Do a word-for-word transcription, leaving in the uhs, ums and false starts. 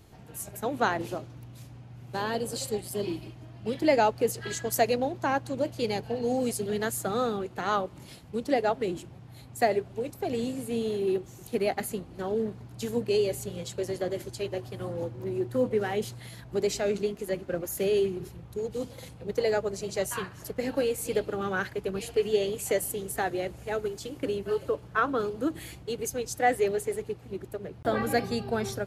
São vários, ó. Vários estúdios ali. Muito legal, porque eles conseguem montar tudo aqui, né? Com luz, iluminação e tal. Muito legal mesmo. Sério, muito feliz e queria, assim, não divulguei, assim, as coisas da Dafit ainda aqui no, no YouTube, mas vou deixar os links aqui pra vocês, enfim, tudo. É muito legal quando a gente é, assim, super reconhecida por uma marca e tem uma experiência, assim, sabe? É realmente incrível, eu tô amando e principalmente trazer vocês aqui comigo também. Estamos aqui com as